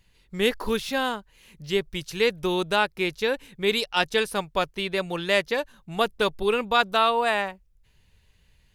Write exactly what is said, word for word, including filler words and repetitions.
में खुश आं जे पिछले दो द्हाकें च मेरी अचल संपत्ति दे मुल्लै च म्हत्तवपूर्ण बाद्धा होआ ऐ।